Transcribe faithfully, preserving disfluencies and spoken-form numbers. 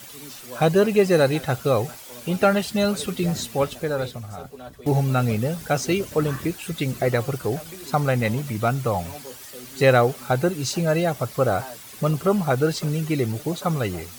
हादोर गेजेरारि थाखोआव इन्टारनेशनेल शुटिं स्पर्ट्स फेडारेशनहा बुहुमनाङैनो गासै अलिम्पिक शुटिं आयदाफोरखौ सामलायनायनि बिबान दं, जेराव हादोर इसिङारि आफादफोरा मोनफ्रोम हादोर सिंनि गेलेमुखौ सामलायो।